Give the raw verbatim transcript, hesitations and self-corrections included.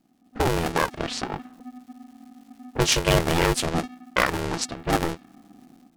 believe that person. But she gave the answer that Adam was together.